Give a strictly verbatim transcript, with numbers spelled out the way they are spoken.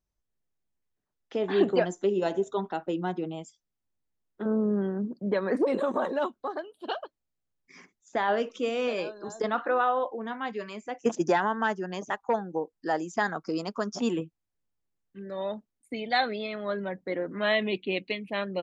Qué rico, Ya, unos pejibayes con café y mayonesa. mm, ya me siento mal la panza ¿Sabe estar que usted no ha hablando. probado una mayonesa que se llama mayonesa Congo, la Lizano, que viene con chile? No, sí la vi en Walmart, pero madre, me quedé pensando.